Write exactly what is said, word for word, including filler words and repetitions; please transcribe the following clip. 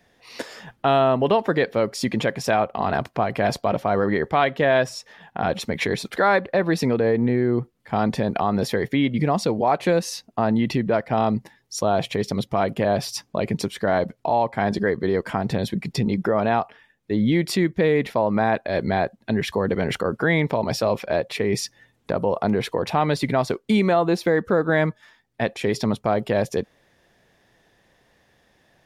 Um, well, don't forget, folks, you can check us out on Apple Podcasts, Spotify, wherever you get your podcasts. Uh, just make sure you're subscribed every single day. New content on this very feed. You can also watch us on youtube.com slash Chase Thomas Podcast. Like and subscribe. All kinds of great video content as we continue growing out the YouTube page. Follow Matt at Matt underscore W underscore Green. Follow myself at Chase double underscore Thomas. You can also email this very program at Chase Thomas Podcast at